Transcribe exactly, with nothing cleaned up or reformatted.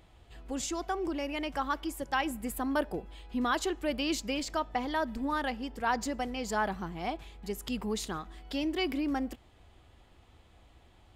पुरुषोत्तम गुलेरिया ने कहा कि सत्ताईस दिसंबर को हिमाचल प्रदेश देश का पहला धुआं रहित राज्य बनने जा रहा है, जिसकी घोषणा केंद्रीय गृह मंत्री